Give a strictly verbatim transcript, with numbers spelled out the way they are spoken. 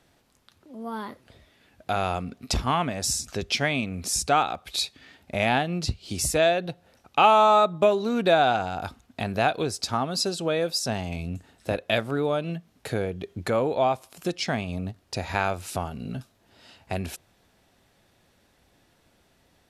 What? Um, Thomas, the train stopped, and he said, "Ah, Beluda!" And that was Thomas's way of saying that everyone could go off the train to have fun. And